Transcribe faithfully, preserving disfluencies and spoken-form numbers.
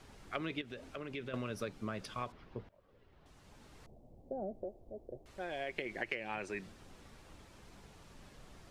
I'm gonna give the I'm gonna give them one as like my top football. Oh, okay, okay. I can't I can't honestly